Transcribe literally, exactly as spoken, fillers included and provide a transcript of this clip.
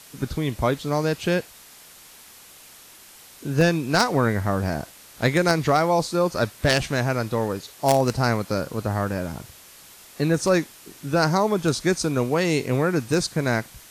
between pipes and all that shit than not wearing a hard hat. I get on drywall stilts, I bash my head on doorways all the time with the with the hard hat on. And it's like the helmet just gets in the way, and we're at a disconnect